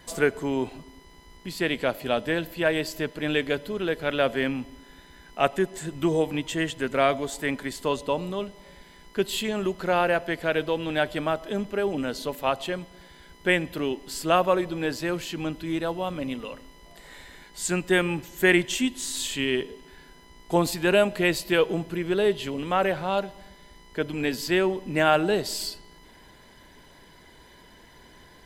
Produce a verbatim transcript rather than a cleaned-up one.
Cu Biserica Filadelfia este prin legăturile care le avem atât duhovnicești de dragoste în Hristos Domnul, cât și în lucrarea pe care Domnul ne-a chemat împreună să o facem pentru slava lui Dumnezeu și mântuirea oamenilor. Suntem fericiți și considerăm că este un privilegiu, un mare har, că Dumnezeu ne-a ales